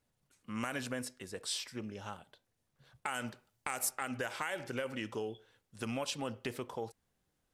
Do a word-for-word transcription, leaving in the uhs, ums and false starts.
management is extremely hard. And at and the higher the level you go, the much more difficult